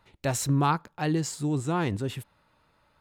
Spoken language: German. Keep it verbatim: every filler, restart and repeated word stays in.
Das mag alles so sein. Solche